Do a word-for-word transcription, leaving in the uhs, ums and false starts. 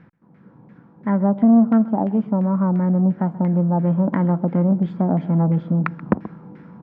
ازتون میخوام که اگه شما هم منو میپسندین و بهم علاقه دارین بیشتر آشنا بشین.